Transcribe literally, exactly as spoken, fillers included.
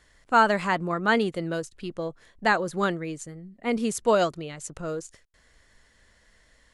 Father had more money than most people, that was one reason, and he spoiled me, I suppose.